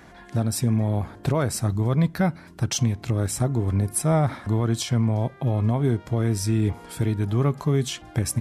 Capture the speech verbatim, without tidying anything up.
Danas imamo troje sagovornika, tačnije troje sagovornica. Govorit ćemo o novijoj poeziji Feride Duraković, pesnik